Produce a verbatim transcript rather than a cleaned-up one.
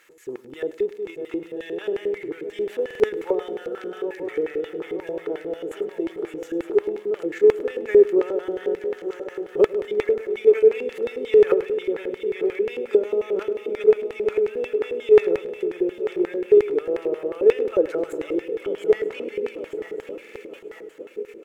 Souviens-tu des neiges qui faisaient froid, je chauffais les toits.